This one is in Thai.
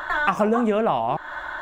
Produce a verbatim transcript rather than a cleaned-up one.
อ่ะเขาเรื่องเยอะหรอ